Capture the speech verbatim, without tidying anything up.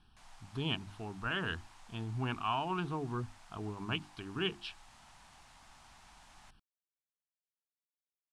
Then forbear, and when all is over, I will make thee rich.